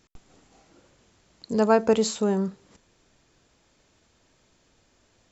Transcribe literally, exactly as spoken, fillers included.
давай порисуем